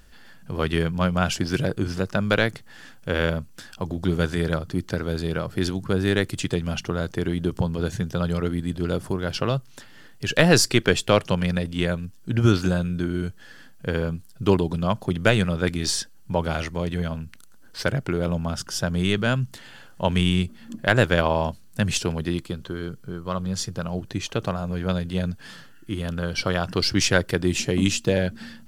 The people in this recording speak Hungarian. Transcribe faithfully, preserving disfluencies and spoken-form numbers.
vagy majd más üzletemberek, a Google vezére, a Twitter vezére, a Facebook vezére, kicsit egymástól eltérő időpontban, de szinte nagyon rövid időleforgás alatt. És ehhez képest tartom én egy ilyen üdvözlendő dolognak, hogy bejön az egész bagázsba egy olyan szereplő Elon Musk személyében, ami eleve a, nem is tudom, hogy egyébként ő, ő valamilyen szinten autista, talán, hogy van egy ilyen, ilyen sajátos viselkedése is, de